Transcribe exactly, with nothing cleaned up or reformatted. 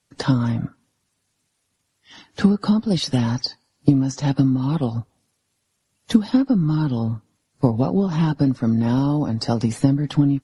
time. To accomplish that, you must have a model. To have a model for what will happen from now until December twenty